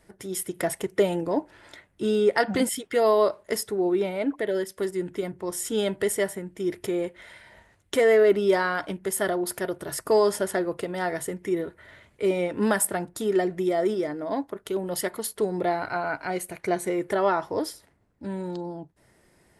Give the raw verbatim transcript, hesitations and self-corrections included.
artísticas que tengo. Y al Mm. principio estuvo bien, pero después de un tiempo sí empecé a sentir que, que debería empezar a buscar otras cosas, algo que me haga sentir eh, más tranquila el día a día, ¿no? Porque uno se acostumbra a, a esta clase de trabajos. mm,